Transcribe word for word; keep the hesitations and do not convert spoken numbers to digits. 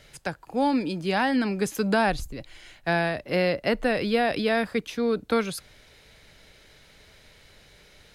в таком идеальном государстве. Это я, я хочу тоже сказать.